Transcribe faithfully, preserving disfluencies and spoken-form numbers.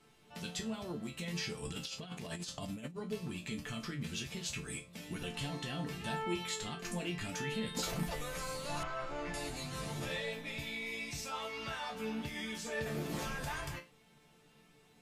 The two-hour weekend show that spotlights a memorable week in country music history with a countdown of that week's top twenty country hits. Maybe some mountain music.